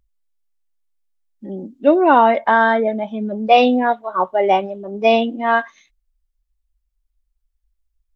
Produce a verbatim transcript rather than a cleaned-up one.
Ừm, đúng rồi, ờ, dạo này thì mình đang, ơ, vừa học vừa làm thì mình đang, ơ